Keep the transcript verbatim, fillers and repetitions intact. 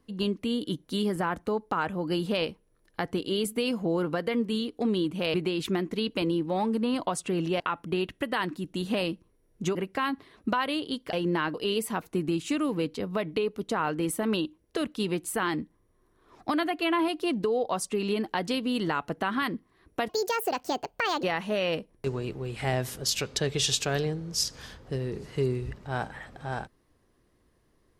ਗਿਣਤੀ ਇੱਕੀ ਹਜ਼ਾਰ ਤੋਂ ਪਾਰ ਹੋ ਗਈ ਹੈ ਅਤੇ ਇਸ ਦੇ ਹੋਰ ਵਧਣ ਦੀ ਉਮੀਦ ਹੈ। ਵਿਦੇਸ਼ ਮੰਤਰੀ ਪੈਨੀ ਵੋਂਗ ਨੇ ਆਸਟ੍ਰੇਲੀਆ ਅਪਡੇਟ ਪ੍ਰਦਾਨ ਕੀਤੀ ਹੈ ਜੋ ਅਮਰੀਕਾ ਬਾਰੇ ਇੱਕ ਐਲਾਨ ਇਸ ਹਫ਼ਤੇ ਦੇ ਸ਼ੁਰੂ ਵਿੱਚ ਵੱਡੇ ਭੂਚਾਲ ਦੇ ਸਮੇਂ ਤੁਰਕੀ ਵਿੱਚ ਸਨ। ਉਨ੍ਹਾਂ ਦਾ ਕਹਿਣਾ ਹੈ ਕਿ ਦੋ ਆਸਟ੍ਰੇਲੀਅਨ ਅਜੇ ਵੀ ਲਾਪਤਾ ਹਨ ਪਰ ਤੀਜਾ ਸੁਰੱਖਿਅਤ ਪਾਇਆ ਗਿਆ ਹੈ। We we have Turkish Australians who who uh, uh